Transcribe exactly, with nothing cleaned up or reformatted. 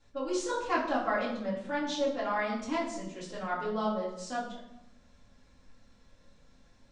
but we still kept up our intimate friendship and our intense interest in our beloved subject.